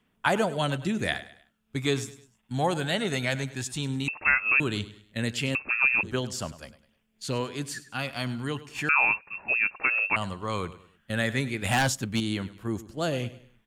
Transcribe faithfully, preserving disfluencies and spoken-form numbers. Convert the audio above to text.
I don't want to do that because more than anything, I think this team needs continuity and a chance to build something. So it's I, I'm real curious down the road, and I think it has to be improved play.